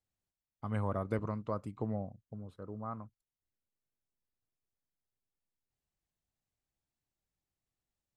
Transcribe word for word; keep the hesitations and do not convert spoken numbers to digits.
a mejorar de pronto a ti como, como ser humano.